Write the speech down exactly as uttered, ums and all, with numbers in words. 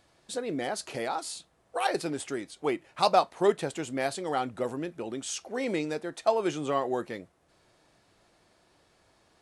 Is any mass chaos? Riots in the streets. Wait, how about protesters massing around government buildings screaming that their televisions aren't working?